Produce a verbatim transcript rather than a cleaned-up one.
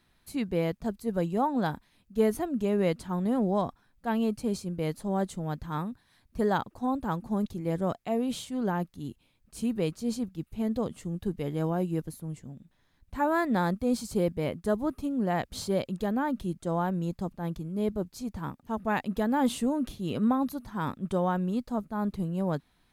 투베 탑지바 용라 게삼 게웨 장뇌워 강에 태신베 초와 중화당 틸라 콘당 콘킬레로 에리슈라기 지베 지십기 펜도 중투베 레와 유베송중 타이완난 댄시체베 더블팅 랩셰 갸나기 조와 미톱단기 네법지당 학바 갸나 슈운키 망주당 조와 미톱단 등예워